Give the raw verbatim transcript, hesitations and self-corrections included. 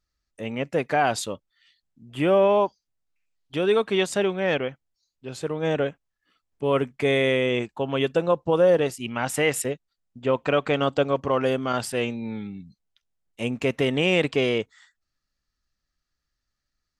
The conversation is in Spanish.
En este caso, yo, yo digo que yo seré un héroe. Yo seré un héroe porque como yo tengo poderes y más ese, yo creo que no tengo problemas en, en que tener que